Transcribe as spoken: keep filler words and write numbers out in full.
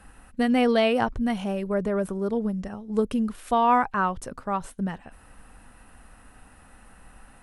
Then they lay up in the hay where there was a little window, looking far out across the meadow.